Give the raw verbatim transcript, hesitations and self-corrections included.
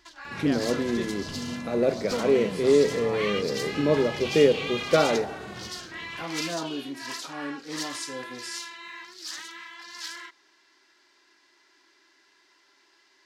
modi di allargare e eh, in modo da poter portare. And we're now moving to the time in our service